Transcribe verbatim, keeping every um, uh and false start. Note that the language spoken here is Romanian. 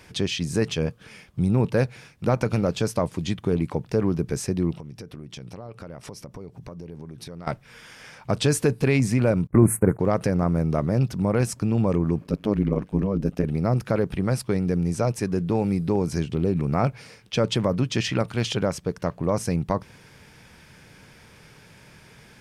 și zece minute, dată când acesta a fugit cu elicopterul de pe sediul Comitetului Central, care a fost apoi ocupat de revoluționari. Aceste trei zile în plus trecurate în amendament măresc numărul luptătorilor cu rol determinant care primesc o indemnizație de două mii douăzeci de lei lunar, ceea ce va duce și la creșterea spectaculoasă impact